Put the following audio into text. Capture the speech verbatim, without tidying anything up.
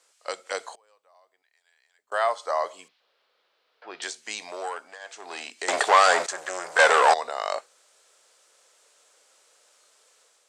a, a quail dog and, and, a, and a grouse dog, he would just be more naturally inclined to doing better on uh